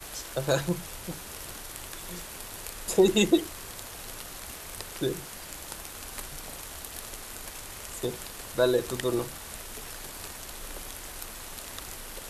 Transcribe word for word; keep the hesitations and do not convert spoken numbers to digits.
Ajá. Sí, sí, sí. Dale, tu turno.